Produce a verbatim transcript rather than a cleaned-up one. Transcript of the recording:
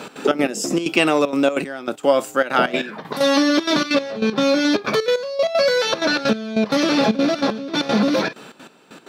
So I'm going to sneak in a little note here on the twelfth fret high E.